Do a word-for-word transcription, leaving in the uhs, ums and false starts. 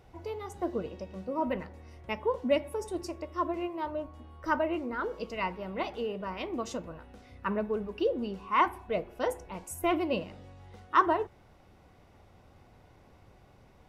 একটাই নাস্তা করি, এটা কিন্তু হবে না। দেখো ব্রেকফাস্ট হচ্ছে একটা খাবারের নামের খাবারের নাম, এটার আগে আমরা এ বা এন বসাবো না, আমরা বলবো কি we have breakfast at seven A M. আবার